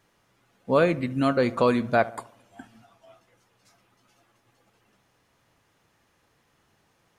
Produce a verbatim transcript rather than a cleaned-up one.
Why did not I call you back?